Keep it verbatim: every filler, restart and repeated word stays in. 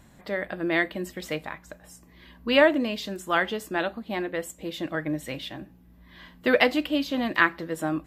of Americans for Safe Access. We are the nation's largest medical cannabis patient organization. Through education and activism,